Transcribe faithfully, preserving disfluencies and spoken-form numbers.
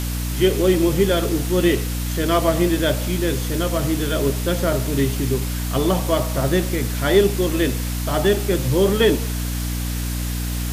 যে ওই মহিলার উপরে সেনাবাহিনীরা চীনের সেনাবাহিনীরা অত্যাচার করেছিল, আল্লাহ পাক তাদেরকে ঘায়েল করলেন, তাদেরকে ধরলেন,